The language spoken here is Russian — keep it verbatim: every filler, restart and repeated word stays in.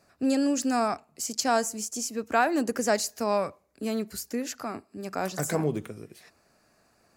Мне нужно сейчас вести себя правильно, доказать, что я не пустышка, мне кажется. А кому доказать?